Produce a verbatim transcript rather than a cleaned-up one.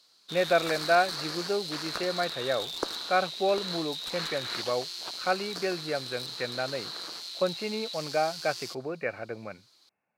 नेदारलेन्डआ जिगुजौ गुजिसे मायथाइयाव कार्फबल मुलुग चेम्पियनशिपआव खालि बेलजियामजों जेननानै खनसेनि अनगा गासैखौबो देरहादोंमोन।